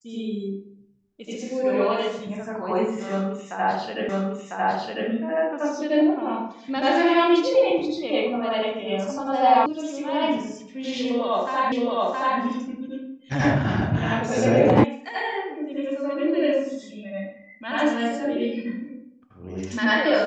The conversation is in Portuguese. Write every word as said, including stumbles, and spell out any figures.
esse, esse furor, assim, essa coisa islâmica, sáxara, islâmica, sáxara, não tá, tá superando, não. Mas eu realmente lembro de ver quando eu era criança, mas era algo assim, mais, tipo, giló, sabe, giló, sabe? Uma coisa mais... Ah, tem pessoas lembranças, assim, né? Mas não é saber. Mas,